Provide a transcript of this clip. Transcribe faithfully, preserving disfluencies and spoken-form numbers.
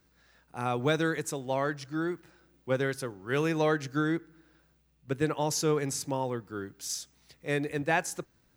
Uh, whether it's a large group, whether it's a really large group, but then also in smaller groups. And, and that's the